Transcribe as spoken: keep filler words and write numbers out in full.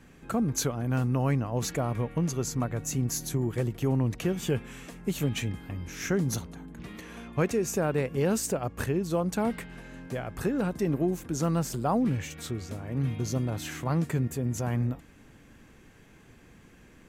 Willkommen zu einer neuen Ausgabe unseres Magazins zu Religion und Kirche. Ich wünsche Ihnen einen schönen Sonntag. Heute ist ja der erste Aprilsonntag. Der April hat den Ruf, besonders launisch zu sein, besonders schwankend in seinen